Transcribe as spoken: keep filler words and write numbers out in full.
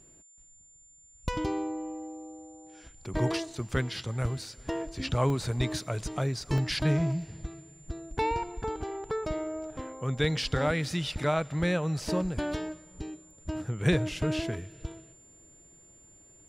Du guckst zum Fenster hinaus, siehst draußen nix als Eis und Schnee. Und denkst dreißig Grad mehr und Sonne, wär schon schön.